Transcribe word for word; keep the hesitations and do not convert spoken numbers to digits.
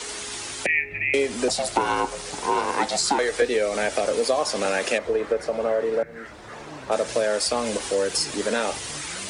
This is the, I just saw your video and I thought it was awesome, and I can't believe that someone already learned how to play our song before it's even out.